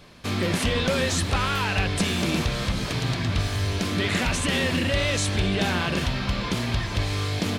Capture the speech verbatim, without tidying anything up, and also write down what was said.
El cielo es para ti, dejas de respirar.